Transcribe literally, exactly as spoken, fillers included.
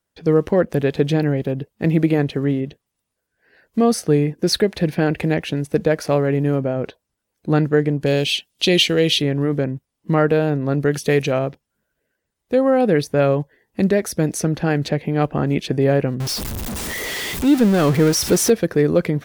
to the report that it had generated, and he began to read. Mostly, the script had found connections that Dex already knew about. Lundberg and Bish, Jay Shiraishi and Rubin, Marta and Lundberg's day job. There were others, though, and Dex spent some time checking up on each of the items. Even though he was specifically looking